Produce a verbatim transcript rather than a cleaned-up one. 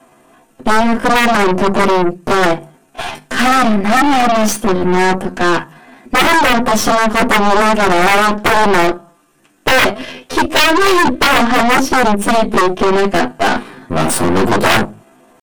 大学ママのところに行って、彼何話してるのとか、なんで私のこと見ながら笑ってるのって聞かないと話についていけなかった。まあそんなことあっ